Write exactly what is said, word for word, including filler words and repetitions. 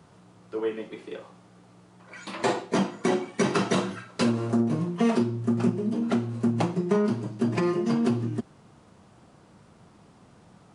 the way it made me feel.